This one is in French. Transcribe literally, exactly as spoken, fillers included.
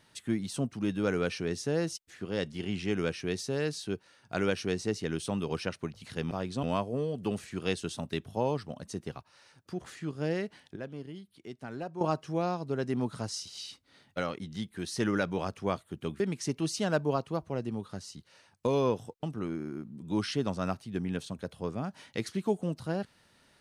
puisqu'ils sont tous les deux à l'E H E S S. Furet a dirigé l'E H E S S. À l'E H E S S, il y a le centre de recherche politique Raymond, par exemple, Aron, dont Furet se sentait proche, bon, et cetera. Pour Furet, l'Amérique est un laboratoire de la démocratie. Alors, il dit que c'est le laboratoire que Tocqueville fait, mais que c'est aussi un laboratoire pour la démocratie. Or, Gaucher, dans un article de mille neuf cent quatre-vingts, explique au contraire